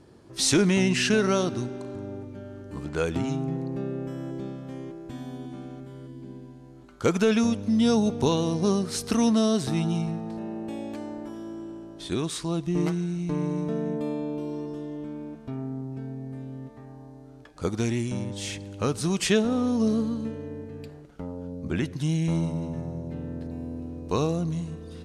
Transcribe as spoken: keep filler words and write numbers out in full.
Все меньше радуг вдали. Когда лютня упала, струна звенит все слабее. Когда речь отзвучала, бледнеет память.